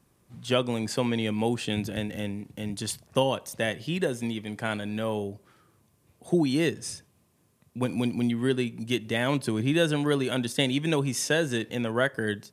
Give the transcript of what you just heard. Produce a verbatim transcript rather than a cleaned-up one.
juggling so many emotions and, and, and just thoughts that he doesn't even kind of know who he is. When, when when you really get down to it, he doesn't really understand, even though he says it in the records,